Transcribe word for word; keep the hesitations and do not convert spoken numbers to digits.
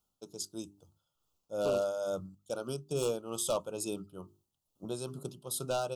che è scritto. Uh, chiaramente non lo so, per esempio un esempio che ti posso dare